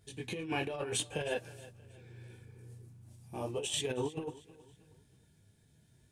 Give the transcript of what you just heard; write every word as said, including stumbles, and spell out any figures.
She's became my daughter's pet, uh, but she's got a little